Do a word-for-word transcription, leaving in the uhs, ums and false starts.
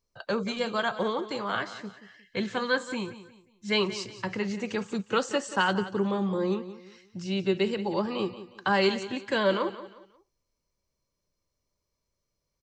Eu vi agora ontem, eu acho, ele falando assim, gente, acredita que eu fui processado por uma mãe de bebê reborn? Aí ele explicando.